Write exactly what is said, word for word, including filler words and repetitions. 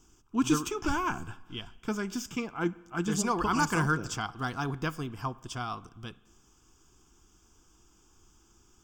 Which the, is too bad. Yeah. Because I just can't. I, I just no. I'm not going to hurt there. the child, right? I would definitely help the child, but